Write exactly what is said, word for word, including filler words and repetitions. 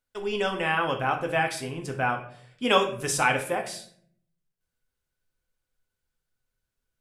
We know now about the vaccines, about, you know, the side effects.